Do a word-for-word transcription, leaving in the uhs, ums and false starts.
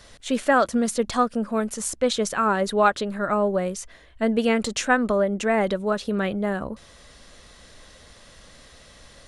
She felt Mister Tulkinghorn's suspicious eyes watching her always, and began to tremble in dread of what he might know.